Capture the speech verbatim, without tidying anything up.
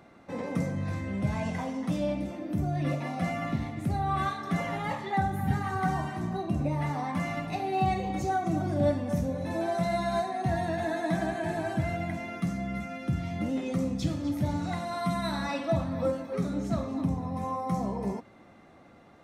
ngày anh đến với em, gió hát lâu sao cung đàn em trong vườn xuân. Nhìn chung